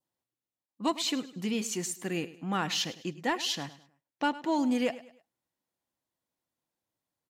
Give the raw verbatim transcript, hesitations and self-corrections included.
В общем, две сестры, Маша и Даша, пополнили